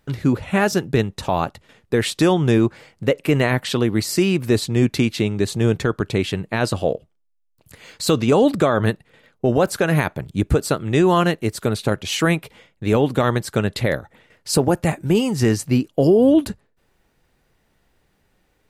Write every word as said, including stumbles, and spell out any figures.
who hasn't been taught, they're still new, that can actually receive this new teaching, this new interpretation as a whole. So the old garment, well, what's going to happen? You put something new on it, it's going to start to shrink, the old garment's going to tear. So what that means is the old